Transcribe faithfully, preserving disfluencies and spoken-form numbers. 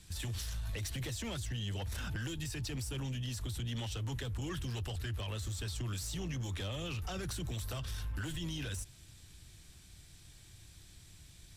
Explication à suivre. Le dix-septième salon du disque ce dimanche à Bocapôle, toujours porté par l'association Le Sillon du Bocage, avec ce constat, le vinyle